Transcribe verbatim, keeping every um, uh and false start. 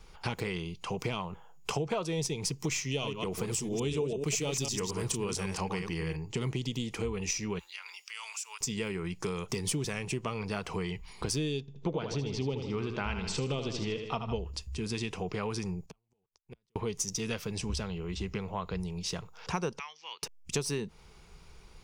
他可以投票。投票这件事情是不需要有分数，我会说我不需要自己有个分数才能投给别人，就跟 P D D 推文虚文一样，你不用说自己要有一个点数才能去帮人家推。可是不管是你是问题或是答案，你收到这些 upvote 就是这些投票，或是你 downvote， 那就会直接在分数上有一些变化跟影响。它的 downvote 就是